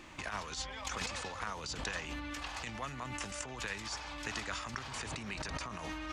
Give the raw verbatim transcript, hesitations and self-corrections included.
hours, twenty-four hours a day. In one month and four days, they dig a one hundred fifty meter tunnel